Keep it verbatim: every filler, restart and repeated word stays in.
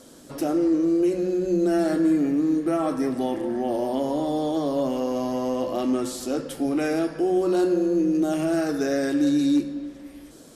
منا من بعد ضراء مسته ليقولن هذا لي